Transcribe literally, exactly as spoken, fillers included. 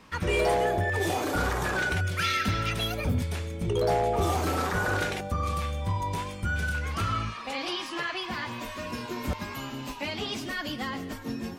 Feliz Navidad. Feliz Navidad.